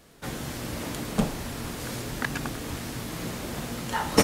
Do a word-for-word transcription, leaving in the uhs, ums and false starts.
Laura.